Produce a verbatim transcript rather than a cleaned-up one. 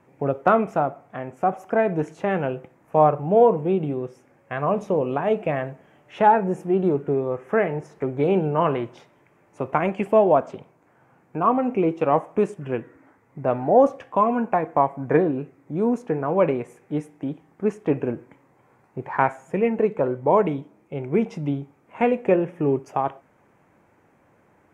put a thumbs up and subscribe this channel for more videos, and also like and share this video to your friends to gain knowledge. So thank you for watching. Nomenclature of twist drill. The most common type of drill used nowadays is the twist drill. It has cylindrical body in which the helical flutes are